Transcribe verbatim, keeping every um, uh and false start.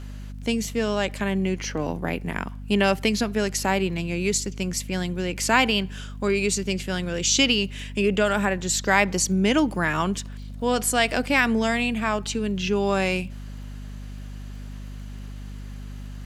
things feel like kind of neutral right now. You know, if things don't feel exciting and you're used to things feeling really exciting, or you're used to things feeling really shitty, and you don't know how to describe this middle ground, well, it's like, okay, I'm learning how to enjoy